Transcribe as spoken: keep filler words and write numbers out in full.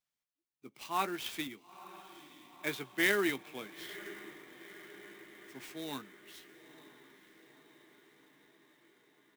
the potter's field as a burial place for foreigners.